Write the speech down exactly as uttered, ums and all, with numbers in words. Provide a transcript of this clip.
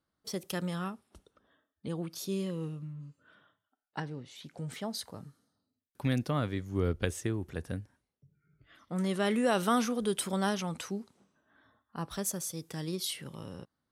Cette caméra, les routiers euh, avaient aussi confiance, quoi. Combien de temps avez-vous euh, passé au Platane ? On évalue à vingt jours de tournage en tout. Après, ça s'est étalé sur euh,